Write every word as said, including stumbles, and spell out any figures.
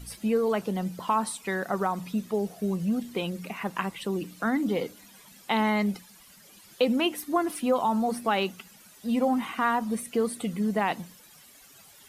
feel like an imposter around people who you think have actually earned it. And it makes one feel almost like you don't have the skills to do that